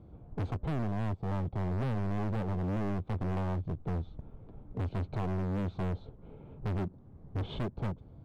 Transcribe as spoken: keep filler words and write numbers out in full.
it's a pain in the ass a lot of times. Yeah, you know, you got like a million fucking laws that this, it's just totally useless. Is it the shit takes